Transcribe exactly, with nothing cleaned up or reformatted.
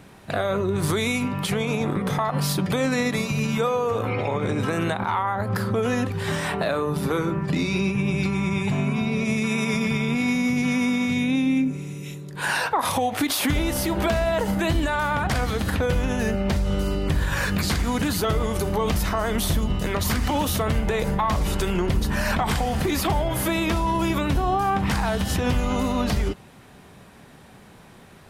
Every dream and possibility, you're more than I could ever be. I hope he treats you better than I ever could, 'cause you deserve the world times two and on simple Sunday afternoons. I hope he's home for you even though I had to lose you.